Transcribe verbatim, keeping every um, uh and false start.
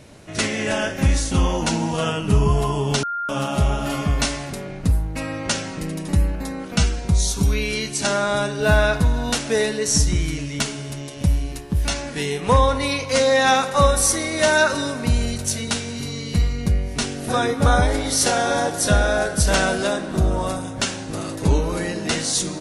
La upelesili Bemoni ea osia umiti Fai mai sa ta ta la noa Ma oele su